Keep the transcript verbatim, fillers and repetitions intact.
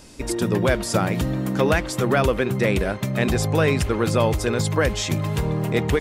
to the website, collects the relevant data, and displays the results in a spreadsheet. It